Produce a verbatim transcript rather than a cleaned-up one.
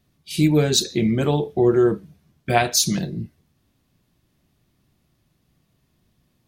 He was a middle-order batsman.